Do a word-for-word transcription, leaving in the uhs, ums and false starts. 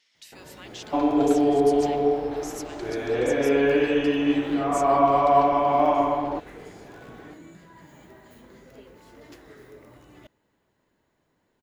Für Feinstaub massiv zu senken. Das zweitausenddreizehn